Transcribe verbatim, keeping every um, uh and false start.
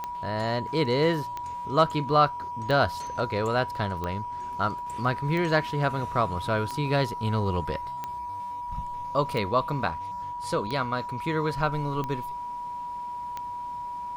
And it is Lucky Block Dust. Okay, well that's kind of lame. Um, my computer's actually having a problem, so I will see you guys in a little bit. Okay, welcome back. So yeah, my computer was having a little bit of